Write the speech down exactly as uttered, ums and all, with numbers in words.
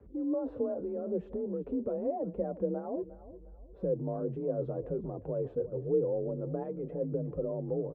"You must let the other steamer keep ahead, Captain Allen," said Margie as I took my place at the wheel when the baggage had been put on board.